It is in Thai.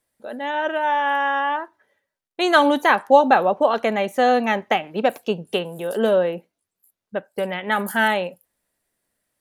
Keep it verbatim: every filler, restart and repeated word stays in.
ก็น่ารัก นี่น้องรู้จักพวกแบบว่าพวก Organizer งานแต่งที่แบบเก่ง ๆ เยอะเลย แบบจะแนะนำให้